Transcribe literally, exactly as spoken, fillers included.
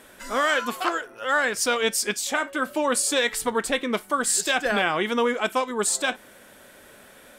All right, the first. All right, so it's it's chapter four six, but we're taking the first step, step. now. Even though we, I thought we were step.